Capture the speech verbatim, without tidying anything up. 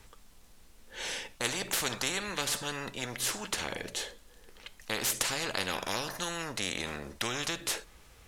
Er lebt von dem, was man ihm zuteilt. Er ist Teil einer Ordnung, die ihn duldet